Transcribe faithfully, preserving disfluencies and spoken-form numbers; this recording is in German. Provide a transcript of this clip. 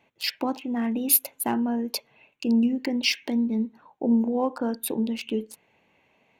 Sportjournalist sammelt genügend Spenden, um Walker zu unterstützen.